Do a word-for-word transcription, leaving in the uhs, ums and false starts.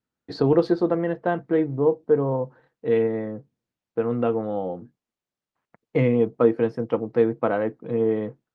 Y seguro si eso también está en Play dos, pero, eh, pero onda como, eh, para diferencia entre apuntar y disparar, eh,